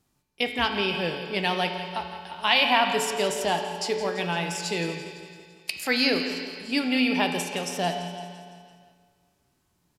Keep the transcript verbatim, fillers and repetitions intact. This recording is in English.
If not me, who? You know, like, I have the skill set to organize, to, for you, you knew you had the skill set